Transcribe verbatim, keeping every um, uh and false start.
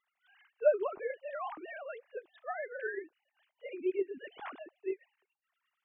I wonder if they're on there like subscribers. Take me to the count of six.